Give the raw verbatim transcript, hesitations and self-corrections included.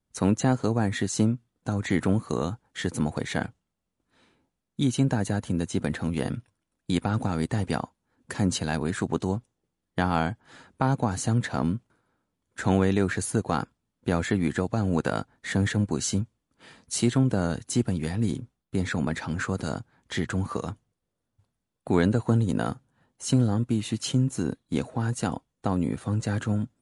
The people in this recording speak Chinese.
从家和万事兴到至中和是怎么回事？易经大家庭的基本成员以八卦为代表，看起来为数不多，然而八卦相乘，重为六十四卦，表示宇宙万物的生生不息，其中的基本原理便是我们常说的至中和。古人的婚礼呢，新郎必须亲自以花轿到女方家中